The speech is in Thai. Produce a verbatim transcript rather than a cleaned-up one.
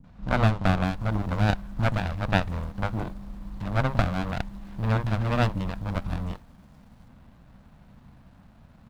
ก็ลองต่อรองมาดูแต่ว่าถ้าแบบถ้าแบบหนึ่งก็คือถามว่าต้องต่อรองแหละไม่งั้นทำไม่ได้จริงๆนะในแบบนี้